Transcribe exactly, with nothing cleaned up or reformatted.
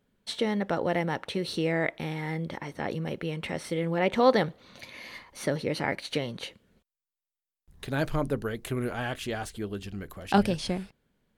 question about what I'm up to here, and I thought you might be interested in what I told him. So here's our exchange. Can I pump the brake? Can I actually ask you a legitimate question? Okay, here? Sure.